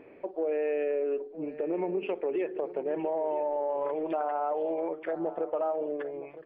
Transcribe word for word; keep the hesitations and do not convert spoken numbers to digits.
Pues tenemos muchos proyectos, tenemos una, un, hemos preparado un,